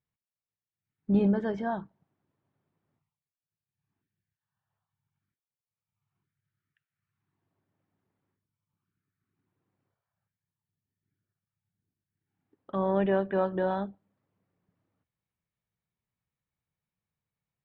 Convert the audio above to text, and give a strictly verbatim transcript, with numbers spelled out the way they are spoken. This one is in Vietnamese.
Nhìn bao giờ chưa? Ồ, được, được, được.